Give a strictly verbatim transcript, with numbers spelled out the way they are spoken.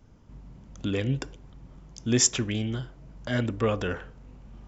Lind, Listerine and Brother.